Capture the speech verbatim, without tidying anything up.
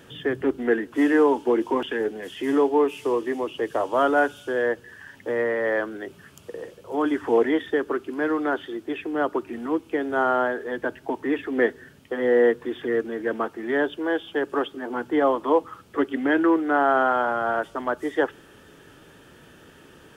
Το επιμελητήριο, ο Εμπορικός Σύλλογος, ο Δήμος Καβάλας, ε, ε, ε, όλοι οι φορείς, ε, προκειμένου να συζητήσουμε από κοινού και να εντατικοποιήσουμε ε, τις ε, διαμαρτυρίες μας ε, προς την Εγματία Οδό, προκειμένου να σταματήσει αυτή